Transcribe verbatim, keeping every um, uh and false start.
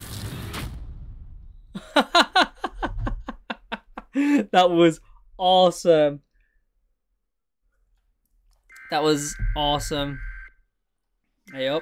That was awesome. That was awesome. Hey up.